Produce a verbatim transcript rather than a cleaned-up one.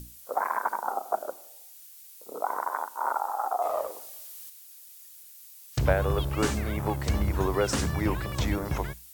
Battle of good and evil, Knievel, arrested wheel, congealing for